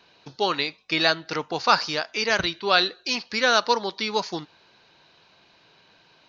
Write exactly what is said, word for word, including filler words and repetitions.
supone que la antropofagia era ritual e inspirada por motivos fundamentales.